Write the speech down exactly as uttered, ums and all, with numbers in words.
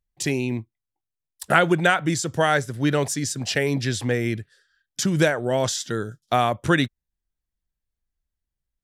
team. I would not be surprised if we don't see some changes made to that roster uh, pretty